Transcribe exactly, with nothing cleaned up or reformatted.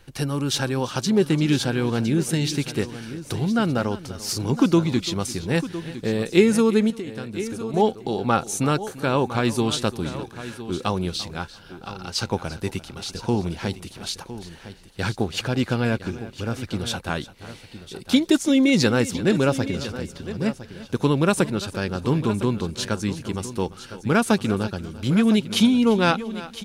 手乗る車両、初めて見る車両が入線してきてどんなんだろうってすごくドキドキしますよね。えー、映像で見ていたんですけども、まあ、スナックカーを改造したという青荷吉が車庫から出てきましてホームに入ってきました。やはりこう光り輝く紫の車体、近鉄のイメージじゃないですもんね、紫の車体っていうのはね。でこの紫の車体がどんどんどんどん近づいてきますと、紫の中に微妙に金色が